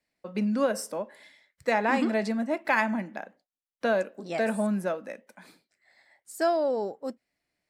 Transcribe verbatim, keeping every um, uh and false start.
बिंदू असतो त्याला इंग्रजीमध्ये काय म्हणतात? तर उत्तर होऊन जाऊ देत. सो